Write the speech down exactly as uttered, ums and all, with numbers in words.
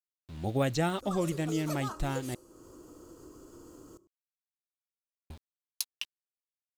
Mugwaja ohorithanie maita na